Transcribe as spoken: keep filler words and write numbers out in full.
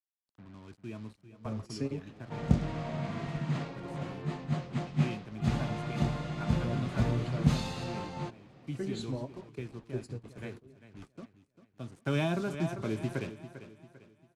como no estudiamos farmacología en mi carrera, evidentemente sabemos que algunos árboles fisiológicos, que es lo que hace tu cerebro, ¿listo? Entonces, te voy a dar las principales diferencias.